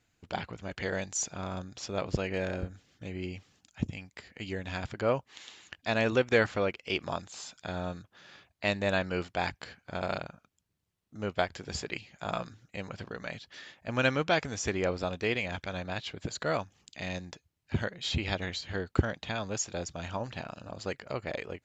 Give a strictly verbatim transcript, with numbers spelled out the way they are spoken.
back with my parents. Um, so that was like a maybe I think a year and a half ago, and I lived there for like eight months. Um, and then I moved back. Uh, moved back to the city, um, in with a roommate. And when I moved back in the city, I was on a dating app and I matched with this girl, and her she had her her current town listed as my hometown, and I was like, okay, like